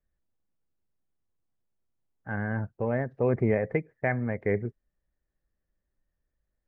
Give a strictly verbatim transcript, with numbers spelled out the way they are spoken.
À tôi tôi thì lại thích xem mấy cái